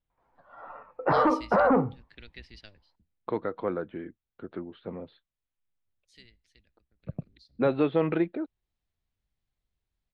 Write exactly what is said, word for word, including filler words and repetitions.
Sí, sí, yo creo que sí sabes. Coca-Cola, yo, ¿qué te gusta más? Sí, sí, la Coca-Cola me gusta más. ¿Las dos son ricas?